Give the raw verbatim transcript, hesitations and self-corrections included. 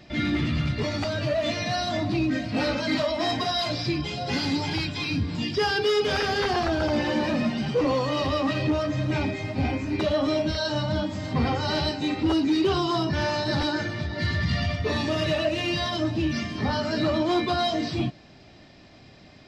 ভালোবাসি